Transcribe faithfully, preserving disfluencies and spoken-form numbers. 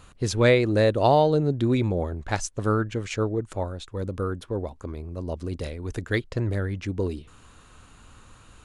His way led all in the dewy morn past the verge of Sherwood Forest, where the birds were welcoming the lovely day with a great and merry jubilee.